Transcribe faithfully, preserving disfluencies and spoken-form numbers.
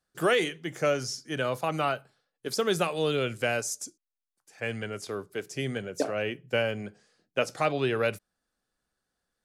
great because, you know, if I'm not, if somebody's not willing to invest ten minutes or fifteen minutes, yeah. right, then that's probably a red